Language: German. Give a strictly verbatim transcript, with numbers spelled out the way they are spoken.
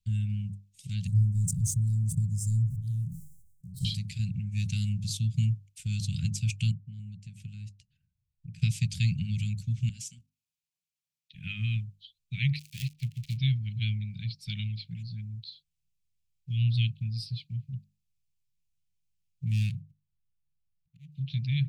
Ähm, weil den haben wir jetzt auch schon lange nicht mehr gesehen. Und den könnten wir dann besuchen für so ein, zwei Stunden und mit dem vielleicht einen Kaffee trinken oder einen Kuchen essen. Ja, eigentlich echt eine gute Idee, weil wir haben ihn echt sehr lange nicht mehr gesehen und warum sollten wir das nicht machen? Ja. Gute Idee.